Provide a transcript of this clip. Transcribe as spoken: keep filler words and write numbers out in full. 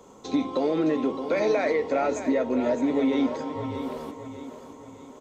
कि कौम ने जो पहला एतराज किया बुनियादी वो यही था